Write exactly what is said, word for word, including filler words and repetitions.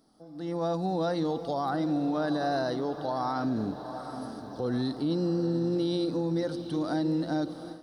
وهو يطعم ولا يطعم قل إني أمرت أن أكون